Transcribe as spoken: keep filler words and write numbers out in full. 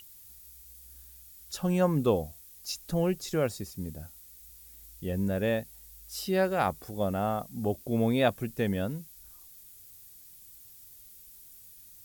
청염도, 치통을 치료할 수 있습니다. 옛날에 치아가 아프거나 목구멍이 아플 때면